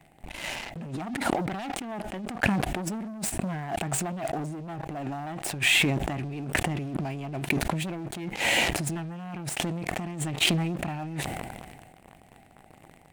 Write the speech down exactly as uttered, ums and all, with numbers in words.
Já bych obrátila tentokrát pozornost na takzvané ozimé plevele, což je termín, který mají jenom kytkožrouti, to znamená rostliny, které začínají právě v